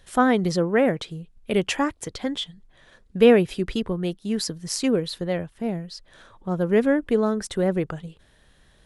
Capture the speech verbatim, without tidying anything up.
Find is a rarity. It attracts attention. Very few people make use of the sewers for their affairs, while the river belongs to everybody.